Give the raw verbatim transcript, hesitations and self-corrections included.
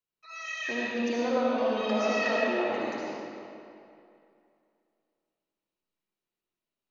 permitiendo la comunicación casi inmediata.